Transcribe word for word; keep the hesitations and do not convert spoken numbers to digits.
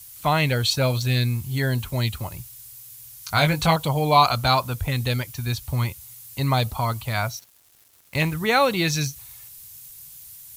find ourselves in here in twenty twenty. I haven't talked a whole lot about the pandemic to this point in my podcast. And the reality is, is